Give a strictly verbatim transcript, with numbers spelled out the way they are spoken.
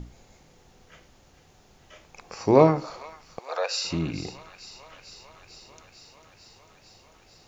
флаг России.